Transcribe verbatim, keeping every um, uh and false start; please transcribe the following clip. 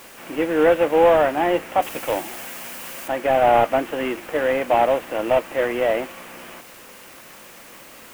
Give your reservoir a nice popsicle. I got a bunch of these Perrier bottles because I love Perrier.